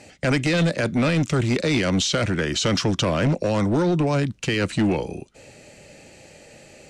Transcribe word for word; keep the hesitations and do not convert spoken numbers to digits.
and again at nine thirty a m Saturday Central Time on Worldwide K F U O.